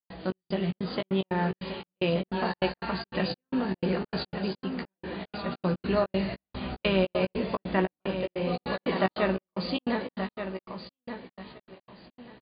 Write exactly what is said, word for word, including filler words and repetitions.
donde se les enseña eh, de capacitación, donde hay educación física, el folclore, eh, está la parte de, de taller de cocina, taller de cocina, taller de cocina.